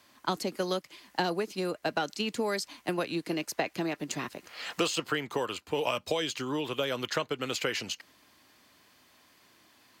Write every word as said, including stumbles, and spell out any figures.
I'll take a look uh, with you about detours and what you can expect coming up in traffic. The Supreme Court is po- uh, poised to rule today on the Trump administration's